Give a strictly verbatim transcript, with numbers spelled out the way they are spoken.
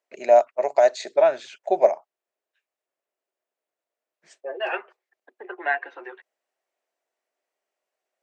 إلى رقعة شطرنج كبرى. نعم، أتفق معك صديقي.